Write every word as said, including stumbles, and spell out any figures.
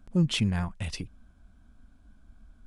Won't you now, Etty?